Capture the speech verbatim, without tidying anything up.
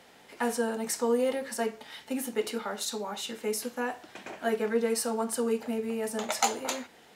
as an exfoliator, because I think it's a bit too harsh to wash your face with that like every day, so once a week maybe as an exfoliator.